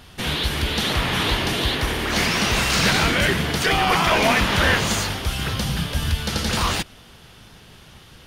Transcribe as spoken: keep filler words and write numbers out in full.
Damn it! Go like this!